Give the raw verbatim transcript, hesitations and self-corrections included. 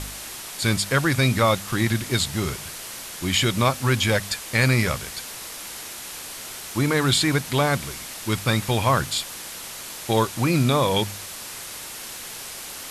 Since everything God created is good, we should not reject any of it. We may receive it gladly with thankful hearts, for we know